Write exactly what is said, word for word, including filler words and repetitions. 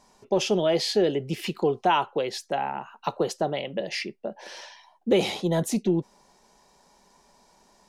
possono essere le difficoltà a questa, a questa membership? Beh, innanzitutto